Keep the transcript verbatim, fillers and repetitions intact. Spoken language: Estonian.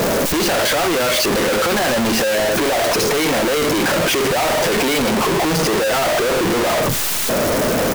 lisaks raviarstidega kõnelemisele külastas teine Leediga psühhiaatriakliiniku kunstiteraapia õpituba.